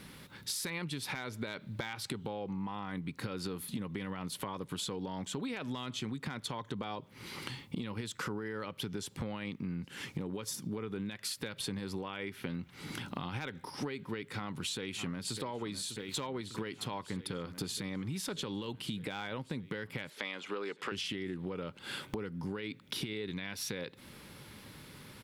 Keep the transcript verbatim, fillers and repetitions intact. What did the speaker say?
Sam just has that basketball mind because of, you know, being around his father for so long. So we had lunch and we kind of talked about, you know, his career up to this point and, you know, what's what are the next steps in his life, and uh, had a great, great conversation. Man. It's just always it's always great talking to, to Sam, and he's such a low-key guy. I don't think Bearcat fans really appreciated what a what a great kid and asset